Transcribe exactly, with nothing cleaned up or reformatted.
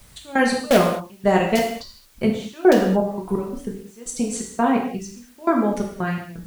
Explorers will, in that event, ensure the moral growth of existing societies before multiplying them.